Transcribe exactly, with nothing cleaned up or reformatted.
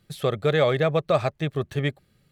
ସ୍ବର୍ଗରେ ଐରାବତ ହାତୀ ପୃଥିବୀକୁ